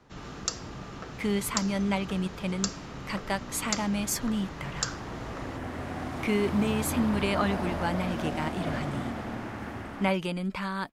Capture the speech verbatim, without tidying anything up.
그 사면 날개 밑에는 각각 사람의 손이 있더라. 그 네 생물의 얼굴과 날개가 이러하니 날개는 다